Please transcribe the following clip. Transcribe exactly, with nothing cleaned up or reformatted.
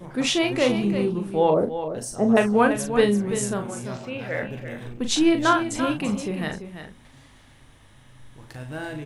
Grushenka he knew before, and had once been with someone to see her, but she had not taken to him.